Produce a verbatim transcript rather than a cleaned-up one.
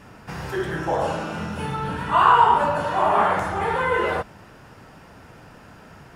Victory Park. Oh, with the cars. Where were you?